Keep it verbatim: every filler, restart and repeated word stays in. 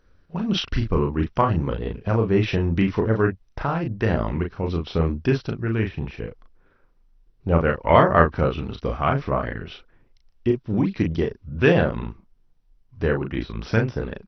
Why must people of refinement and elevation be forever tied down because of some distant relationship? Now there are our cousins, the high flyers. If we could get them, there would be some sense in it.